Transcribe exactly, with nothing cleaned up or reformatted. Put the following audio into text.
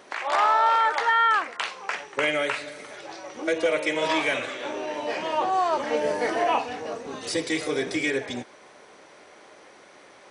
Bueno, esto para que no digan. Sé que hijo de tigre pintado.